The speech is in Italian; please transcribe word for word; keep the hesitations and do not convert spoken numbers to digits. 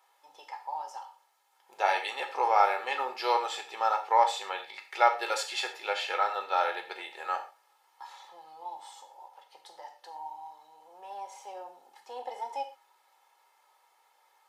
Antica cosa. Dai, vieni a provare almeno un giorno settimana prossima, il club della schiscia ti lasceranno andare le briglie, no? Non lo so, perché ti ho detto un mese, tieni presente